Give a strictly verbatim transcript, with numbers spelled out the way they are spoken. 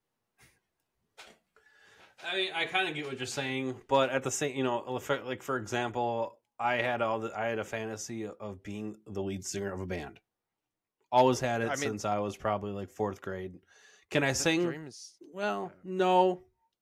I mean, I kind of get what you're saying, but at the same, you know, like for example, I had all the, I had a fantasy of being the lead singer of a band. Always had it I mean, since I was probably like fourth grade. Can I sing? Dreams. Well, no,